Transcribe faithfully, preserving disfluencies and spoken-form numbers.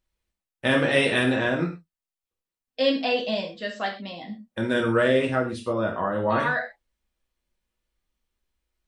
M A N N? M A N, just like man. And then Ray, how do you spell that? R A Y? R